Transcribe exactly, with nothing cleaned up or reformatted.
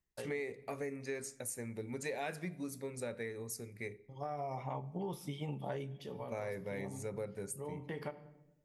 में Avengers assemble, मुझे आज भी गूजबम्स आते हैं वो सुन के। हाँ हाँ, वो सीन भाई जबरदस्त भाई थी भाई हम। जबरदस्ती। रोंगटे खट